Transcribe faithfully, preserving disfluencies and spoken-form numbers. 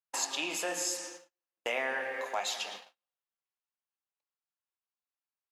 ask Jesus their question.